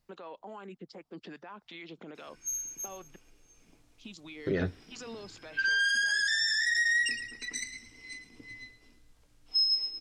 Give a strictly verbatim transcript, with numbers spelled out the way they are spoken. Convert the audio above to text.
to go, oh, I need to take them to the doctor. You're just going to go, oh, he's weird. Yeah. He's a little special.